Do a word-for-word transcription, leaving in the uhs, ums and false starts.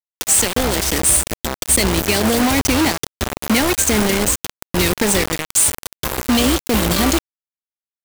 So delicious. San Miguel Wilmar Tuna. No extenders, no preservatives. Made from one hundred